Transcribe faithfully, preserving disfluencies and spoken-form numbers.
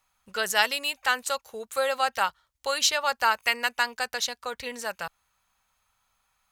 गजालींनी तांचो खूब वेळ वता, पयशे वता तेन्ना तांकां तशें कठीण जाता.